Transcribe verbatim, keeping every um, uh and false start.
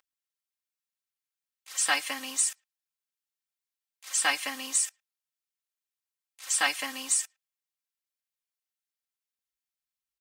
Siphonies. Siphonies. Siphonies.